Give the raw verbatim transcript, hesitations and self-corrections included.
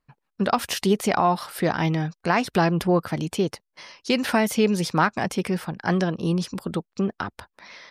Und oft steht sie auch für eine gleichbleibend hohe Qualität. Jedenfalls heben sich Markenartikel von anderen ähnlichen Produkten ab.